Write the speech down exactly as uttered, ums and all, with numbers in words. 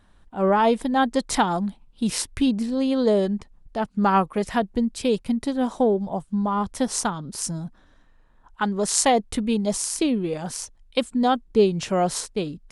Arriving at the town, he speedily learned that Margaret had been taken to the home of Martha Sampson and was said to be in a serious, if not dangerous, state.